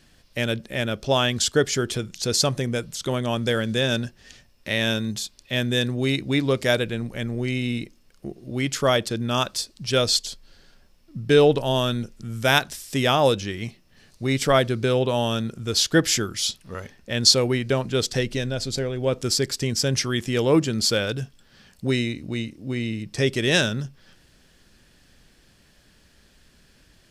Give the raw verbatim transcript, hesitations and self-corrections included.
and and applying Scripture to to something that's going on there and then, and and then we we look at it and and we we try to not just build on that theology. We try to build on the Scriptures. Right. And so we don't just take in necessarily what the sixteenth century theologian said. We we we take it in.